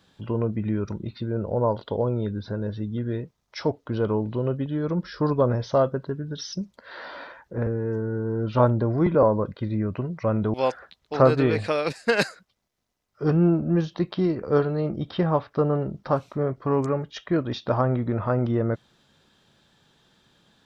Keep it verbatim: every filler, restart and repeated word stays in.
olduğunu biliyorum. iki bin on altı on yedi senesi gibi çok güzel olduğunu biliyorum. Şuradan hesap edebilirsin. Ee, randevuyla giriyordun. Randevu. What? O ne Tabii. demek abi? Önümüzdeki örneğin iki haftanın takvimi programı çıkıyordu. İşte hangi gün hangi yemek